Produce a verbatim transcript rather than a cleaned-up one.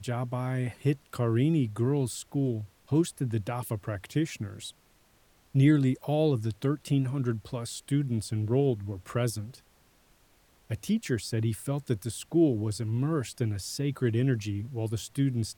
Jabai Hitkarini Girls' School hosted the Dafa practitioners. Nearly all of the thirteen hundred plus students enrolled were present. A teacher said he felt that the school was immersed in a sacred energy while the students